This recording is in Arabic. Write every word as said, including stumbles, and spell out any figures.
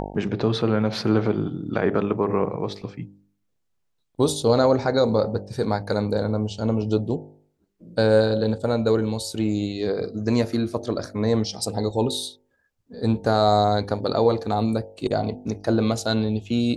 مش بتوصل لنفس الليفل اللعيبة اللي بره واصلة فيه. بص، هو انا اول حاجه ب- بتفق مع الكلام ده، يعني انا مش انا مش ضده. آه لان فعلا الدوري المصري، آه، الدنيا فيه الفتره الاخرانيه مش احسن حاجه خالص. انت كان بالاول كان عندك، يعني بنتكلم مثلا ان في